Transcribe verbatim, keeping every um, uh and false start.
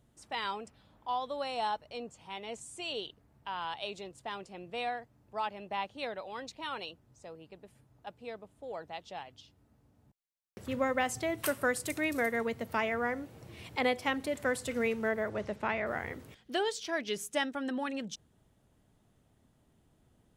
Found all the way up in Tennessee. Uh, agents found him there, brought him back here to Orange County so he could bef- appear before that judge. You were arrested for first-degree murder with a firearm and attempted first-degree murder with a firearm. Those charges stem from the morning of